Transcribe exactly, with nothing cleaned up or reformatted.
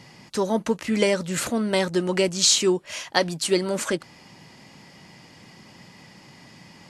Torrent populaire du front de mer de Mogadiscio, habituellement fréquent.